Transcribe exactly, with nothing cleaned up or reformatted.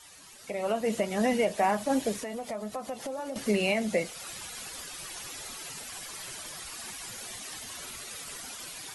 Creo los diseños desde casa, entonces lo que hago es pasar solo a los clientes.